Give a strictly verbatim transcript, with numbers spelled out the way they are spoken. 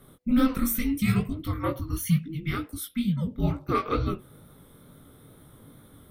Un altro sentiero contornato da siepi di biancospino porta al